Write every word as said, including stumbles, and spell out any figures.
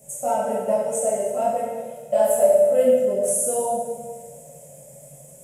fabric, double-sided fabric. That's why print looks so